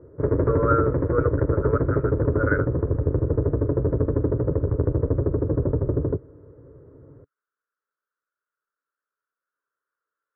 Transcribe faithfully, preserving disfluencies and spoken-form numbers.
todo, todo lo que estás abarcando en tu carrera.